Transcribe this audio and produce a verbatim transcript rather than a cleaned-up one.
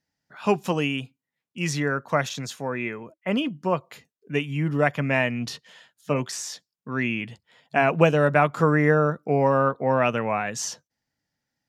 hopefully easier questions for you. Any book that you'd recommend folks read, uh, whether about career or or otherwise?